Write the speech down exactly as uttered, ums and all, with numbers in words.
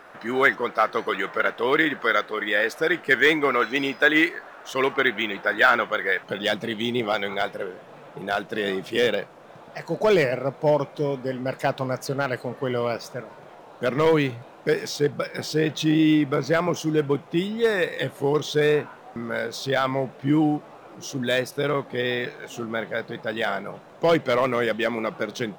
più in contatto con gli operatori, gli operatori esteri che vengono al Vinitaly solo per il vino italiano, perché per gli altri vini vanno in altre, in altre fiere. Ecco, qual è il rapporto del mercato nazionale con quello estero? Per noi, se, se ci basiamo sulle bottiglie, e forse mh, siamo più sull'estero che sul mercato italiano. Poi però noi abbiamo una percentuale